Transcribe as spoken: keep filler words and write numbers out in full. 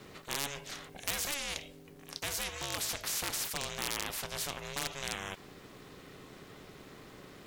Um, is it is it more successful now for the sort of modern